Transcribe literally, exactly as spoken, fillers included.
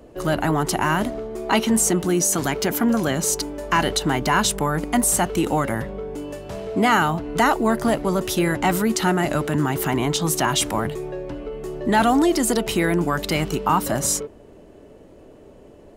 I want to add, I can simply select it from the list, add it to my dashboard, and set the order. Now, that worklet will appear every time I open my Financials dashboard. Not only does it appear in Workday at the office,